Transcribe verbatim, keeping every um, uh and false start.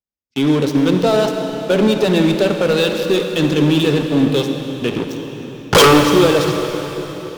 Figuras inventadas permiten evitar perderse entre miles de puntos de luz. Con la ayuda de las